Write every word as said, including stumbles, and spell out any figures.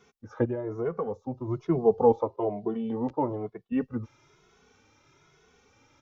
Исходя из этого, суд изучил вопрос о том, были ли выполнены такие предусмотренные